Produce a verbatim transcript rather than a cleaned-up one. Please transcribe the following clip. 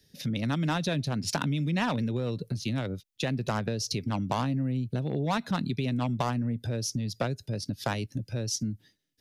for me. And I mean, I don't understand. I mean, we now in the world, as you know, of gender diversity, of non-binary level, why can't you be a non-binary person who's both a person of faith and a person